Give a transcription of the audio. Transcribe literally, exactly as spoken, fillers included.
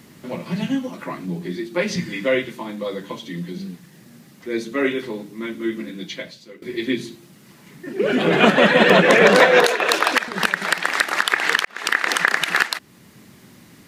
Well, I don't know what a crime walk is. It's basically very defined by the costume, because mm. there's very little movement in the chest, so it is...